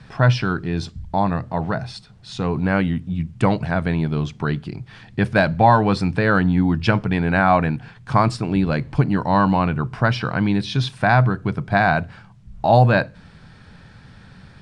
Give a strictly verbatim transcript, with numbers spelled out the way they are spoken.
pressure is on a, a rest. So now you, you don't have any of those braking. If that bar wasn't there and you were jumping in and out and constantly like putting your arm on it or pressure, I mean, it's just fabric with a pad. All that